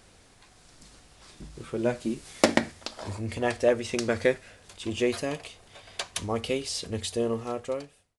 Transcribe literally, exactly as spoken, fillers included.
If we're lucky, we can connect everything back up to your J TAC, in my case an external hard drive.